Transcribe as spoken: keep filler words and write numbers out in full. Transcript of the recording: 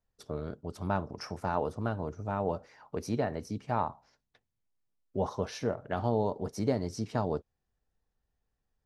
从我从曼谷出发，我从曼谷出发，我我几点的机票我合适，然后我几点的机票我